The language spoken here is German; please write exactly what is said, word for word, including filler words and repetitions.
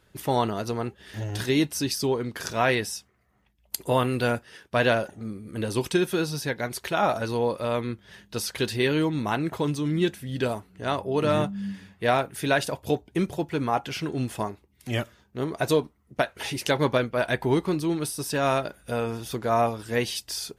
vorne. Also man mhm. dreht sich so im Kreis. Und äh, bei der in der Suchthilfe ist es ja ganz klar, also ähm, das Kriterium, man konsumiert wieder, ja, oder mhm. ja, vielleicht auch pro, im problematischen Umfang. Ja. Ne? Also bei, ich glaube mal, beim bei Alkoholkonsum ist das ja äh, sogar recht